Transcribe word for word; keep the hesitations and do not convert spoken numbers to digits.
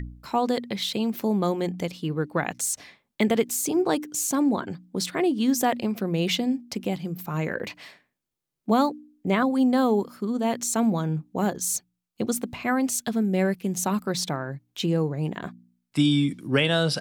called it a shameful moment that he regrets, and that it seemed like someone was trying to use that information to get him fired. Well, now we know who that someone was. It was the parents of American soccer star Gio Reyna. The Reynas